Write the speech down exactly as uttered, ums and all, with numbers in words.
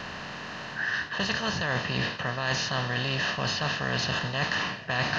Physical therapy provides some relief for sufferers of neck, back,